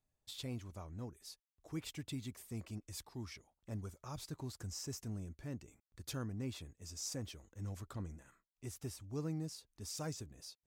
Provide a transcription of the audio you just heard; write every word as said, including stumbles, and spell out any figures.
change without notice. Quick strategic thinking is crucial, and with obstacles consistently impending, determination is essential in overcoming them. It's this willingness, decisiveness,